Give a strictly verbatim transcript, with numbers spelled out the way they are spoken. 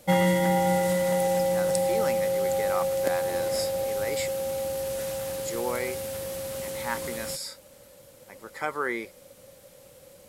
Now the feeling that you would get off of that is elation, joy, and happiness. Like recovery